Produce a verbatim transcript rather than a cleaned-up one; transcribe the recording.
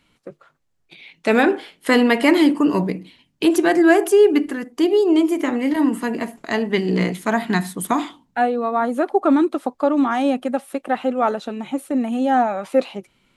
شكرا. تمام، فالمكان هيكون اوبن. انت بقى دلوقتي بترتبي ان انت تعملي لها مفاجأة في قلب ال- الفرح نفسه، صح؟ ايوه، وعايزاكوا كمان تفكروا معايا كده في فكرة حلوة علشان نحس ان هي فرحت.